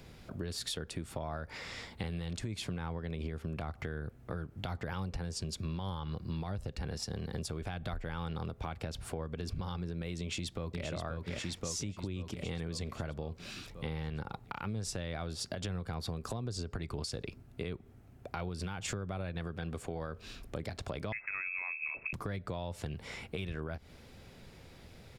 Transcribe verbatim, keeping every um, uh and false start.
risks are too far. And then two weeks from now, we're going to hear from Doctor or Doctor Alan Tennyson's mom, Martha Tennyson. And so we've had Doctor Alan on the podcast before, but his mom is amazing. She spoke at our Seek Week, and it was incredible. And I'm going to say I was at General Counsel, and Columbus is a pretty cool city. It, I was not sure about it. I'd never been before, but got to play golf. Great golf and ate at a restaurant.